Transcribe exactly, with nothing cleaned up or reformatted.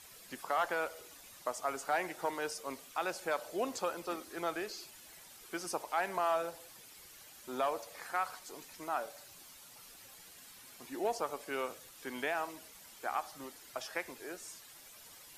die Frage, was alles reingekommen ist, und alles fährt runter innerlich, bis es auf einmal laut kracht und knallt. Und die Ursache für den Lärm, der absolut erschreckend ist,